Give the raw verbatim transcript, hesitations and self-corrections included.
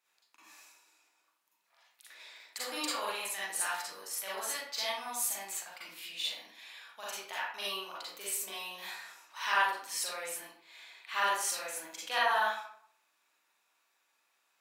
Talking to audience members afterwards, there was a general sense of confusion. What did that mean? What did this mean? How did the stories link, how did the stories link together?